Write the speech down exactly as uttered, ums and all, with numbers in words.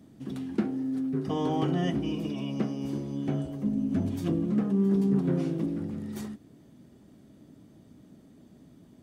तो नहीं